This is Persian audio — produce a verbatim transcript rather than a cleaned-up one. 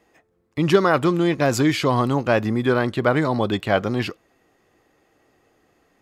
اینجا مردم نوعی غذای شاهانه و قدیمی دارن که برای آماده کردنش